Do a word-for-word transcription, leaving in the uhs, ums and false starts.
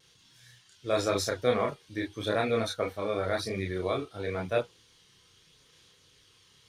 Les del sector nord disposaran d'un escalfador de gas individual alimentat